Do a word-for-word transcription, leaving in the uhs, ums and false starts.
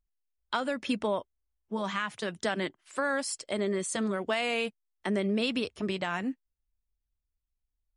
other people will have to have done it first and in a similar way, and then maybe it can be done.